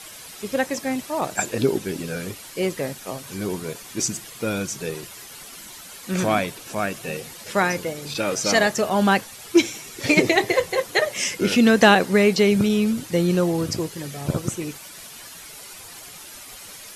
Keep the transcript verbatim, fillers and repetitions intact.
Do you feel like it's going fast? A, a little bit, you know. It is going fast. A little bit. This is Thursday. Mm-hmm. Pride. Pride Day. Friday. Shout, Shout out to all my... If you know that Ray J meme, then you know what we're talking about. Obviously...